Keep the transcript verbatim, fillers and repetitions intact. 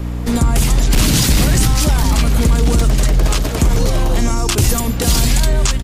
First blood, I'ma do my work, and I hope it don't die.